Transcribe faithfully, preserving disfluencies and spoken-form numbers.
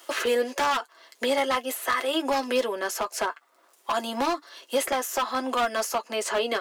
Film त मेरा लागि साह्रै गम्भीर हुन सक्छ अनि म यसलाई सहन गर्न सक्ने छैन।